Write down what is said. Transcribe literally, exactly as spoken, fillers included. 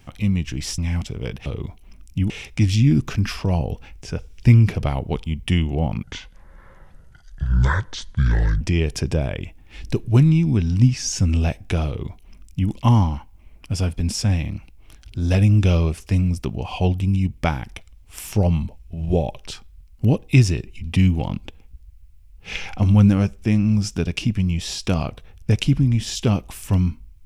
imagery snout of it. So you gives you control to think about what you do want. That's the idea today, that when you release and let go, you are, as I've been saying, letting go of things that were holding you back from what? What is it you do want? And when there are things that are keeping you stuck, they're keeping you stuck from